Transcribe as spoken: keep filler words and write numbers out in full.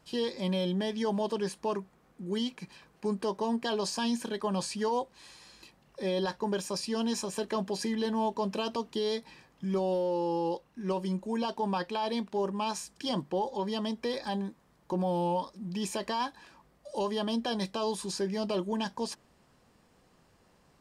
que en el medio motorsport week punto com Carlos Sainz reconoció eh, las conversaciones acerca de un posible nuevo contrato que lo, lo vincula con McLaren por más tiempo. Obviamente, han, como dice acá, obviamente han estado sucediendo algunas cosas